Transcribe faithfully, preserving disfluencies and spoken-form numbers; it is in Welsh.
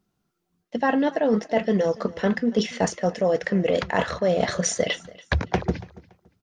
Dyfarnodd rownd derfynol Cwpan Cymdeithas Pêl-droed Cymru ar chwe achlysur.